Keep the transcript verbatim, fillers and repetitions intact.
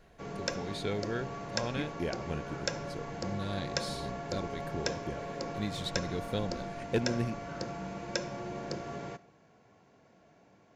the voiceover on it? Yeah, I'm going to do the voiceover. Nice. That'll be cool. Yeah. And he's just going to go film it. And then he...